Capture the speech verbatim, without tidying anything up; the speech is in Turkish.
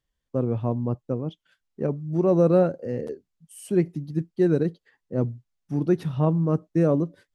ve ham madde var. Ya buralara e, sürekli gidip gelerek ya buradaki ham maddeyi alıp